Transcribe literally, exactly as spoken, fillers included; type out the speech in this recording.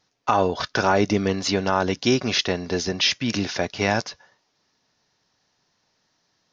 Auch dreidimensionale Gegenstände sind spiegelverkehrt.